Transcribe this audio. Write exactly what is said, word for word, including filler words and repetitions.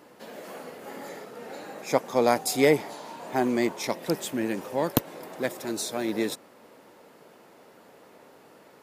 Chocolatier, handmade chocolates made in Cork. Left hand side is